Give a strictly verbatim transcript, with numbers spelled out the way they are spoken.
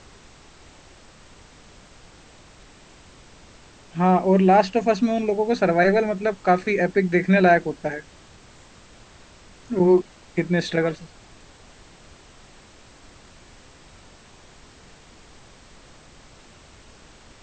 हाँ, और last of us में उन लोगों को सर्वाइवल मतलब काफी एपिक देखने लायक होता है। वो कितने स्ट्रगल से।